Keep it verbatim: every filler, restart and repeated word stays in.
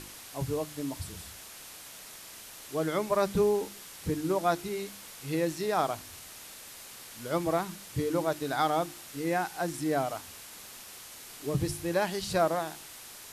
أو في وقت مخصوص. والعمرة في اللغة هي الزيارة. العمرة في لغة العرب هي الزيارة، وفي اصطلاح الشرع